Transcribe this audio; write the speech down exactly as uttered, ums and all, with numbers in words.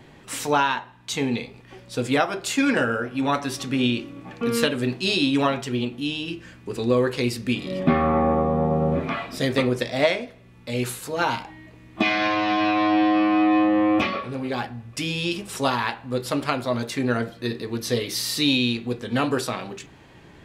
flat tuning. So if you have a tuner, you want this to be, instead of an E, you want it to be an E with a lowercase b. Same thing with the A, A flat. And then we got D flat, but sometimes on a tuner it, it would say C with the number sign, which